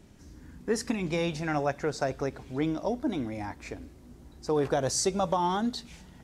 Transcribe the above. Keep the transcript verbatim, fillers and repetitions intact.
This can engage in an electrocyclic ring opening reaction. So we've got a sigma bond